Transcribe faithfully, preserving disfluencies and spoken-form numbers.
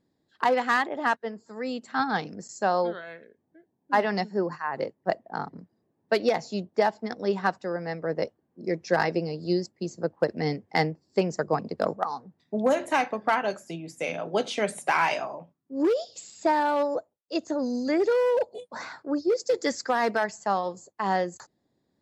I've had it happen three times, so right. I don't know who had it, but um, but yes, you definitely have to remember that you're driving a used piece of equipment and things are going to go wrong. What type of products do you sell? What's your style? We sell, it's a little, we used to describe ourselves as